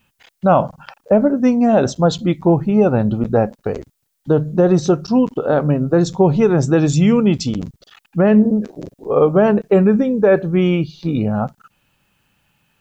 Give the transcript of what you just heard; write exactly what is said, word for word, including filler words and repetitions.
Now, everything else must be coherent with that faith. That there is a truth, I mean, there is coherence, there is unity. When, uh, when anything that we hear